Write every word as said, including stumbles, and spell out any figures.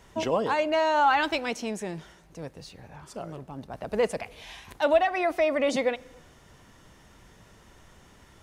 Enjoy it. I know. I don't think my team's going to do it this year, though. Sorry. I'm a little bummed about that, but it's okay. Uh, whatever your favorite is, you're going to...